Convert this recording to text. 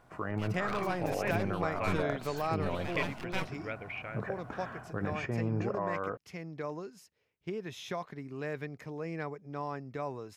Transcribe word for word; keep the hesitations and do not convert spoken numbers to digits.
Freeman. Tamerlane Stable to Valada at forty. Quarter Pockets at nineteen. Watermack at ten dollars. Here to Shock at eleven. Colino at nine dollars.